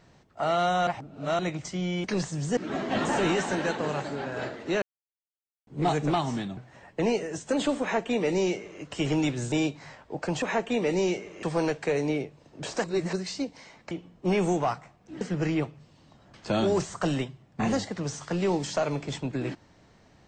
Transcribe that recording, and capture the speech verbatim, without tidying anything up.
اه ما قلتي كنت بزاف هي سنغافوره ياك ما ما هو منهم يعني استنشوفوا حكيم يعني كيغني بزاف وكنشوف حكيم يعني شوف انك يعني باش تاخذ داك الشيء نيفو باك في البريون والسقلي علاش كتلبس السقلي والشعر ما كاينش مدلي